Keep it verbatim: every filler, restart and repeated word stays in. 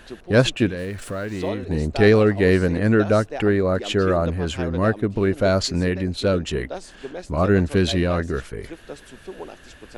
Yesterday, Friday evening, Taylor gave an introductory lecture on his remarkably fascinating subject, modern physiography.